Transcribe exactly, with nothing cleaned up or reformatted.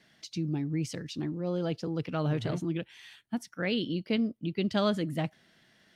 to do my research, and I really like to look at all the hotels mm-hmm. and look at it. That's great. You can you can tell us exactly